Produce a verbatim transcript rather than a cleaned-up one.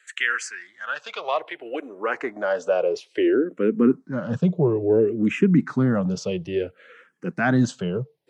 scarcity. And I think a lot of people wouldn't recognize that as fear, but but I think we're, we're we should be clear on this idea that that is fear.